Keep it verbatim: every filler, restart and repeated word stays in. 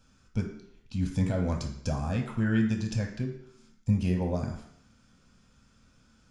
But do you think I want to die? Queried the detective, and gave a laugh.